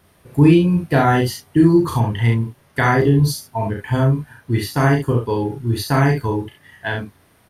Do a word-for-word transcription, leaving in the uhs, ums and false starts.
Green guides do contain guidance on the term recyclable, recycled, and